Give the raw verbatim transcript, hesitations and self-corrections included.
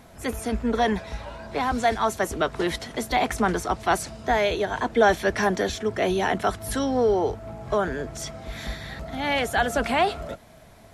Sitzt hinten drin. Wir haben seinen Ausweis überprüft. Ist der Ex-Mann des Opfers. Da er ihre Abläufe kannte, schlug er hier einfach zu. Und... Hey, ist alles okay?